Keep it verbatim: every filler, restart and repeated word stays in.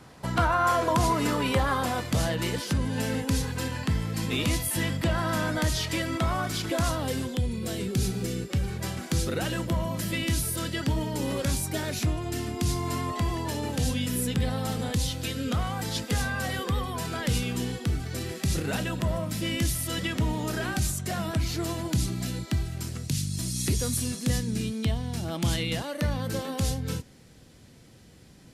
Алую я повешу, и цыганочки ночкою лунною про любовь и судьбу расскажу. И цыганочки ночкою лунною про любовь и судьбу расскажу. Ты танцуй для меня, моя радость.